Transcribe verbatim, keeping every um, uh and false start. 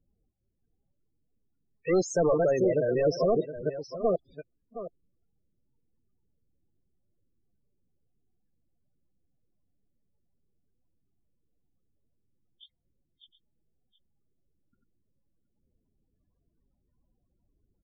ايه السبب؟